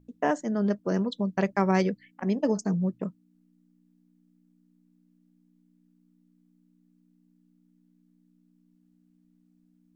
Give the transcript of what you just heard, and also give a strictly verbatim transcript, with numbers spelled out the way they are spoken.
chiquitas en donde podemos montar caballo. A mí me gustan mucho.